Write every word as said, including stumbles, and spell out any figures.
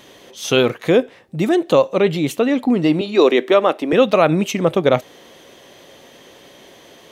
Sirk diventò regista di alcuni dei migliori e più amati melodrammi cinematografici.